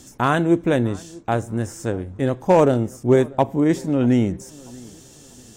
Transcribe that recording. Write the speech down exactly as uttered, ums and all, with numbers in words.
and replenish as necessary in accordance with operational needs.